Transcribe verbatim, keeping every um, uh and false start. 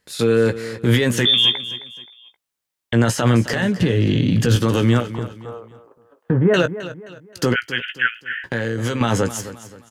Czy więcej na samym kempie i też w Nowym Jorku? Wiele, które wymazać.